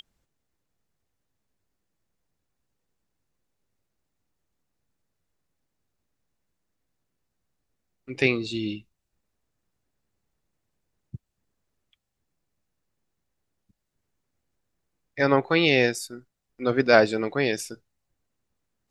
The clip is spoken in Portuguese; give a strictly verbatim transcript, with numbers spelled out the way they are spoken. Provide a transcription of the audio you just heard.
Entendi. Eu não conheço. Novidade, eu não conheço.